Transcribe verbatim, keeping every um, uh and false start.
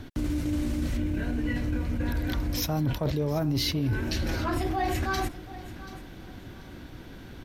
Sa na phawt lio ah ni si.